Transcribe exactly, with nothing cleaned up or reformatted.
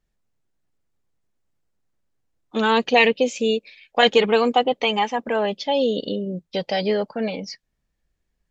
Ah, claro que sí. Cualquier pregunta que tengas, aprovecha y, y yo te ayudo con eso.